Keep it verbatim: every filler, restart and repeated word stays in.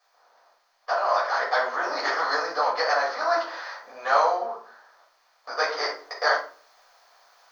I don't know, like, I, I really, I really don't get, and I feel like no, like, it,